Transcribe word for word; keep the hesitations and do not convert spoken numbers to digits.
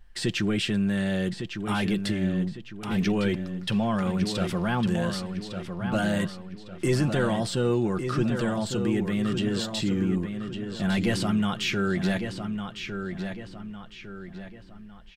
situation that situation I get to I enjoy to tomorrow and stuff around this, and stuff around but isn't there also, or couldn't there also be advantages to, and I guess I'm not sure exactly, I'm not sure exactly, I'm not sure exactly, I'm not sure.